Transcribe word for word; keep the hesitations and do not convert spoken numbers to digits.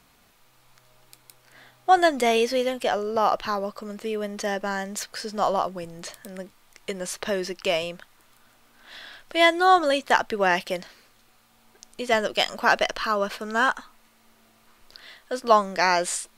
One of them days where you don't get a lot of power coming through your wind turbines because there's not a lot of wind in the in the supposed game. But yeah, normally that'd be working. You'd end up getting quite a bit of power from that, as long as